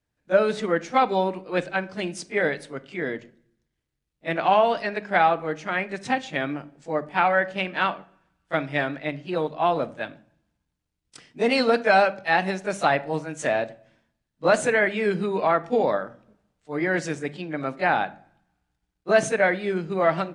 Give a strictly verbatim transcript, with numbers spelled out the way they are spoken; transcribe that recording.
Those who were troubled with unclean spirits were cured. And all in the crowd were trying to touch him, for power came out from him and healed all of them. Then he looked up at his disciples and said, "Blessed are you who are poor, for yours is the kingdom of God. Blessed are you who are hungry,